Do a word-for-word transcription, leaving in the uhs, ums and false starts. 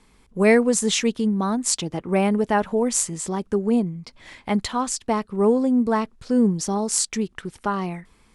Where was the shrieking monster that ran without horses like the wind, and tossed back rolling black plumes all streaked with fire?